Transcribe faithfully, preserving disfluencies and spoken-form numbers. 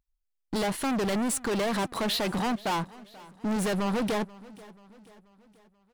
La fin de l'année scolaire approche à grands pas. Nous avons regardé